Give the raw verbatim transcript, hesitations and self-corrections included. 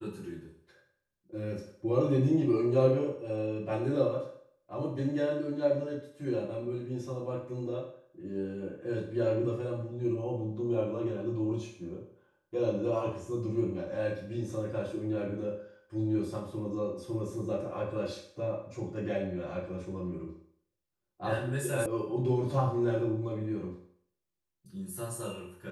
türüydü. Evet. Bu arada dediğin gibi önyargı e, bende de var. Ama benim genelde önyargılar hep tutuyor ya. Ben böyle bir insana baktığımda e, evet bir yargıda falan bulunuyorum ama bulunduğum yargılar genelde doğru çıkıyor. Genelde de arkasında duruyorum yani. Eğer ki bir insana karşı önyargıda bulunuyorsam sonra da, sonrasında zaten arkadaşlıkta çok da gelmiyor. Yani arkadaş olamıyorum. Yani Aslında mesela yani o, o doğru tahminlerde bulunabiliyorum. insan sarrafı